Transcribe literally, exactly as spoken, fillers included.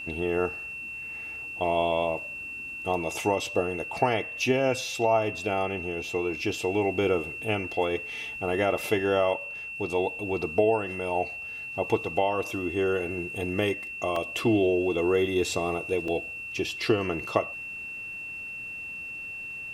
here uh, on the thrust bearing. The crank just slides down in here, so there's just a little bit of end play, and I got to figure out with the with the boring mill, I'll put the bar through here and and make a tool with a radius on it that will just trim and cut